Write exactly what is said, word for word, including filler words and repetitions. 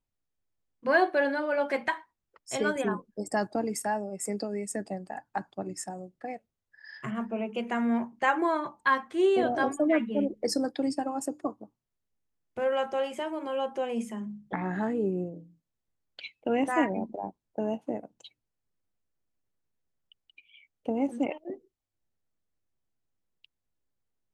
Bueno, pero no es lo que está. Es Sí, lo de sí, ahora. está actualizado, es ciento diez setenta actualizado, pero, Ajá, pero es que estamos, estamos aquí o pero estamos eso lo, ayer. actual- eso lo actualizaron hace poco. Pero lo actualizan o no lo actualizan. Ay, te voy a hacer Dale. otra, te voy a hacer otra, te voy a hacer, Dale.